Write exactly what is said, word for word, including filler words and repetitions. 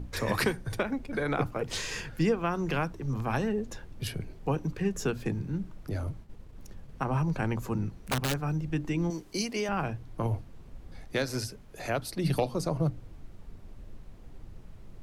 Talk. Danke der Nachfrage. Wir waren gerade im Wald, schön. Wollten Pilze finden, ja, aber haben keine gefunden. Dabei waren die Bedingungen ideal. Oh. Ja, es ist herbstlich, roch es auch noch